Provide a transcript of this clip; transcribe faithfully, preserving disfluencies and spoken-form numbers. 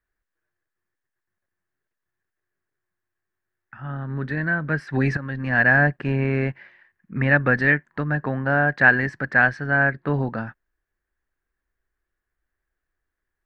हाँ, मुझे ना बस वही समझ नहीं आ रहा कि मेरा बजट तो मैं कहूँगा चालीस पचास हज़ार तो होगा।